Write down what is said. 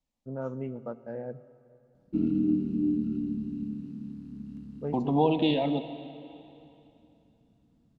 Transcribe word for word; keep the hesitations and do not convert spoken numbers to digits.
ना अब नहीं हो पाता यार। वही चीज है। फुटबॉल की यार बत,